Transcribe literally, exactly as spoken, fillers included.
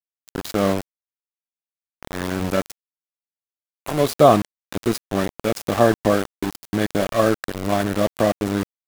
or so. And that's almost done at this point. That's the hard part, is to make that arc and line it up properly.